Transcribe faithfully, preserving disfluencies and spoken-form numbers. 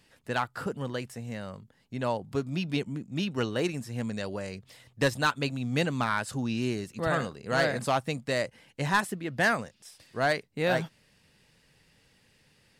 that I couldn't relate to him, you know, but me me, me relating to him in that way does not make me minimize who he is eternally, right? right? right. And so I think that it has to be a balance, right? Yeah. Like,